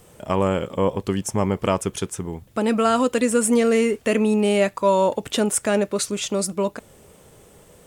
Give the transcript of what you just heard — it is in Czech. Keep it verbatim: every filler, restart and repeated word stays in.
ale o, o to víc máme práce před sebou. Pane Bláho, tady zazněly termíny jako občanská neposlušnost, blokace.